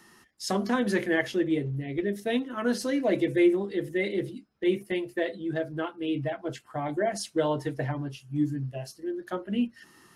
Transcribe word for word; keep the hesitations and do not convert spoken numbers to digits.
sometimes it can actually be a negative thing, honestly. Like if they if they if they think that you have not made that much progress relative to how much you've invested in the company,